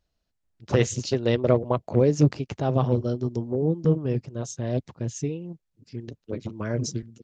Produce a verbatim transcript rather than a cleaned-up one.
Não sei se te lembra alguma coisa, o que que tava rolando no mundo, meio que nessa época, assim, um filme depois de março de